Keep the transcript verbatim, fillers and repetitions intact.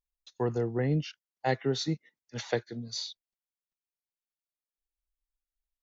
for their range, accuracy, and effectiveness.